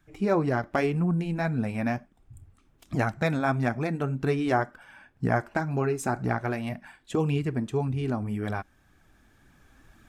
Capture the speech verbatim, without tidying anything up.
เที่ยวอยากไปนู่นนี่นั่นอะไรเงี้ยนะอยากเต้นรำอยากเล่นดนตรีอยากอยากตั้งบริษัทอยากอะไรเงี้ยช่วงนี้จะเป็นช่วงที่เรามีเวลา